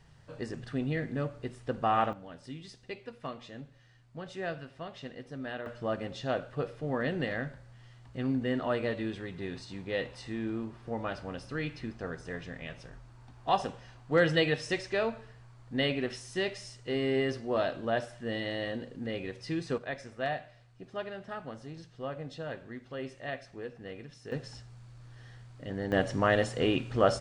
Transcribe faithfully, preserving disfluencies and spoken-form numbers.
Is it between here? Nope, it's the bottom one. So you just pick the function. Once you have the function, it's a matter of plug and chug. Put four in there, and then all you gotta do is reduce. You get two, four minus one is three, two thirds. There's your answer. Awesome. Where does negative six go? Negative six is what? Less than negative two. So if x is that, you plug it in the top one. So you just plug and chug. Replace x with negative six. And then that's minus eight plus